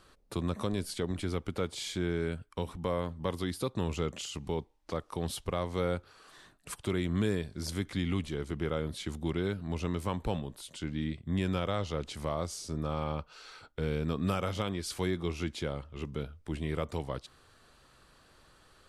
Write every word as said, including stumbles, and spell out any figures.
To na koniec chciałbym cię zapytać o chyba bardzo istotną rzecz, bo taką sprawę, w której my, zwykli ludzie, wybierając się w góry, możemy wam pomóc, czyli nie narażać was na no, narażanie swojego życia, żeby później ratować.